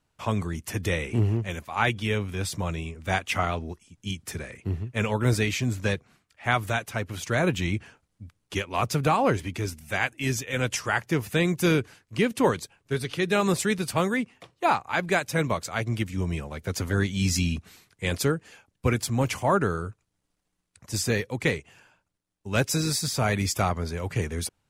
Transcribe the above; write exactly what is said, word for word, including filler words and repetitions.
hungry today, mm-hmm. and if I give this money, that child will eat today. Mm-hmm. And organizations that have that type of strategy get lots of dollars because that is an attractive thing to give towards. There's a kid down the street that's hungry. Yeah, I've got ten bucks. I can give you a meal. Like, that's a very easy answer, but it's much harder to say, okay, let's as a society stop and say, okay, there's